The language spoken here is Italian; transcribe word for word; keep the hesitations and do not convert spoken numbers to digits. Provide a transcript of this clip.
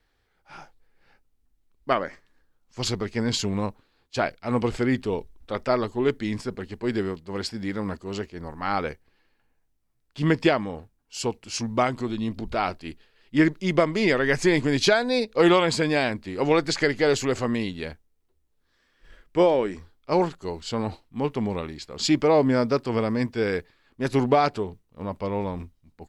Vabbè, forse perché nessuno, cioè hanno preferito trattarla con le pinze, perché poi deve, dovresti dire una cosa che è normale. Chi mettiamo sotto, sul banco degli imputati? I, i bambini, i ragazzini di quindici anni o i loro insegnanti? O volete scaricare sulle famiglie? Poi, orco, sono molto moralista. Sì, però mi ha dato veramente, mi ha turbato, è una parola un po'